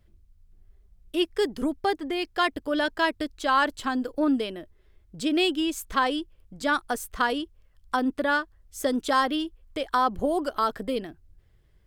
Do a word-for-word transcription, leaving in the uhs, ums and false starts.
इक ध्रुपद दे घट्ट कोला घट्ट चार छंद होंदे न, जि'नें गी स्थाई जां अस्थाई, अंतरा, संचारी ते आभोग आखदे न।